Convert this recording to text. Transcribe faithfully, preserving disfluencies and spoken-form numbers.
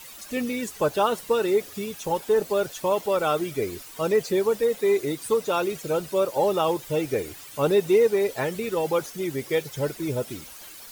West Indies પચાસ પર એકથી છોતેર પર છ પર આવી ગઈ અને છેવટે તે એકસો ચાલીસ રન પર ઓલ આઉટ થઈ ગઈ અને દેવે એન્ડી રોબર્ટ્સની વિકેટ ઝડપી હતી.